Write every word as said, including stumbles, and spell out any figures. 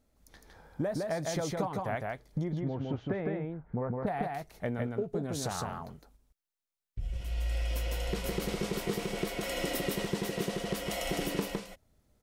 Less edge shell contact gives more sustain, more attack, and an opener sound.